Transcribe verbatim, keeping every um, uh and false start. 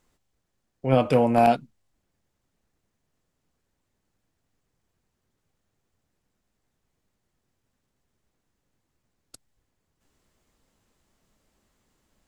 without doing that.